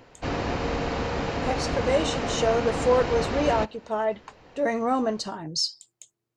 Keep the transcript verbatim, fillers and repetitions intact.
Excavations show the fort was reoccupied during Roman times.